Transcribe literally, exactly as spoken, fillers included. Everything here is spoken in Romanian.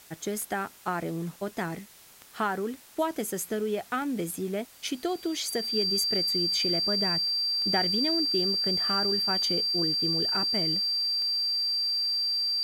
Acesta are un hotar. Harul poate să stăruie ani de zile și totuși să fie disprețuit și lepădat, dar vine un timp când harul face ultimul apel.